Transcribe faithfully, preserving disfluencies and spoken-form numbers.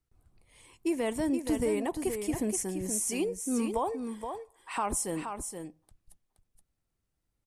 Iberdan n tudrin akk kif kif-nsen, zzin, nḍen, ḥersen.